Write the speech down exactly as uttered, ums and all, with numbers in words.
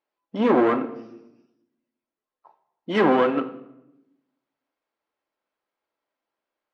yiwen, yiwen.